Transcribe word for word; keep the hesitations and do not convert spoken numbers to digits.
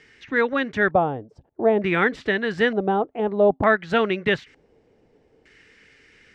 Industrial wind turbines. Randy Arnsten is in the Mount Antelope Park zoning district.